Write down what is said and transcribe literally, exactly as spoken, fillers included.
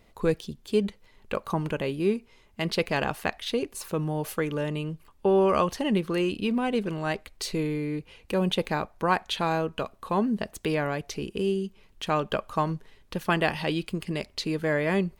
quirky kid dot com dot a u and check out our fact sheets for more free learning. Or alternatively, you might even like to go and check out bright child dot com, that's B R I T E, child dot com, to find out how you can connect to your very own